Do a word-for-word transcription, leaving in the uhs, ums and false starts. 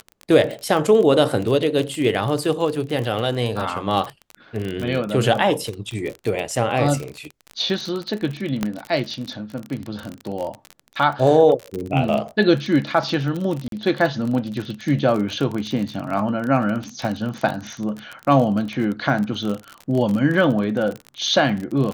对，像中国的很多这个剧，然后最后就变成了那个什啊，么，嗯，没有的，就是爱没有的情剧，对，像爱啊。情剧。其实这个剧里面的爱情成分并不是很多哦，它哦，明白嗯，了。这个剧它其实目的最开始的目的就是聚焦于社会现象，然后呢，让人产生反思，让我们去看就是我们认为的善与恶